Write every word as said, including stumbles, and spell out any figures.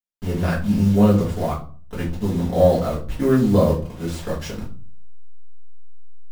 He had not eaten one of the flock, but had killed them all out of pure love of destruction.